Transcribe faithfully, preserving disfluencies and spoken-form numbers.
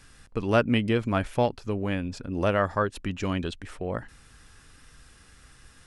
But let me give my fault to the winds, and let our hearts be joined as before.